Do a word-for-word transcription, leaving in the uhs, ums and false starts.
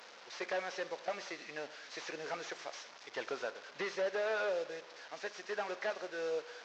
C'est quand même assez important, mais c'est, une, c'est sur une grande surface. Et quelques aides. Des aides, euh, en fait c'était dans le cadre de,